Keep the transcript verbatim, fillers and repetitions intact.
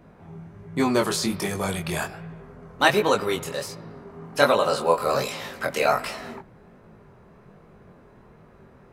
You'll never see daylight again. My people agreed to this. Several of us woke early, prepped the Ark.